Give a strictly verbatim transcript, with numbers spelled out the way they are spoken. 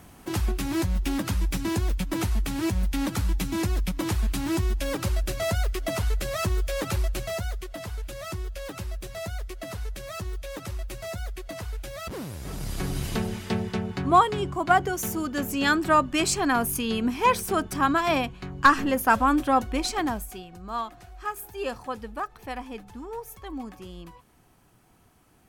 ما نیکوبد و سود و زیان را بشناسیم، حرص و طمع اهل زبان را بشناسیم. ما هستی خود وقف ره دوست نمودیم،